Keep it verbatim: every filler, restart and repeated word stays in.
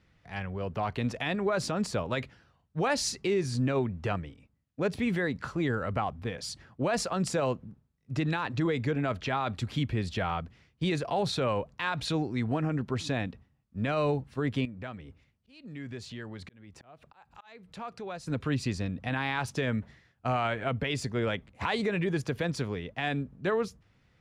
and Will Dawkins and Wes Unseld. Like, Wes is no dummy. Let's be very clear about this. Wes Unseld did not do a good enough job to keep his job. He is also absolutely one hundred percent no freaking dummy. He knew this year was going to be tough. I, I talked to Wes in the preseason, and I asked him uh, uh, basically, like, how are you going to do this defensively? And there was